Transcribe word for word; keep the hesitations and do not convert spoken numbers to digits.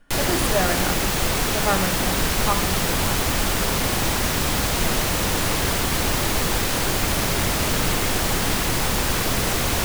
This is fair enough, the farmer said, talking to the cow.